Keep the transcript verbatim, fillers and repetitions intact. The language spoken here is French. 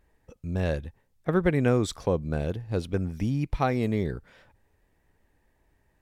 Med. Everybody knows Club Med has been the pioneer